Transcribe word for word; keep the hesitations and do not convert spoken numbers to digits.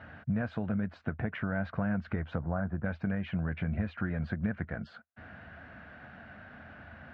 Nestled amidst the picturesque landscapes of life, a destination rich in history and significance.